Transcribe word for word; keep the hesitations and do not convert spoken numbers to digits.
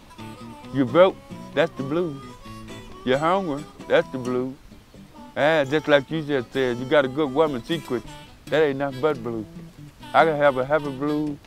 You broke, that's the blues. You're hungry, that's the blues. Ah, just like you just said, you got a good woman secret, that ain't nothing but blues. I can have a happy blues,